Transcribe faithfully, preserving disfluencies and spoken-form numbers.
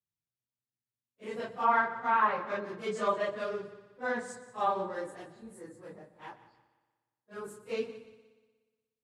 It is a far cry from the vigil that those first followers of Jesus would have kept, those faith